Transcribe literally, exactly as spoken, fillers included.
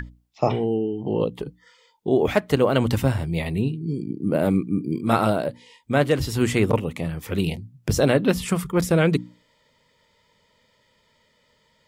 صح. و... وحتى لو أنا متفهم يعني ما ما, ما جلس أسوي شيء ضرك أنا فعليا، بس أنا جلس أشوفك بس أنا عندك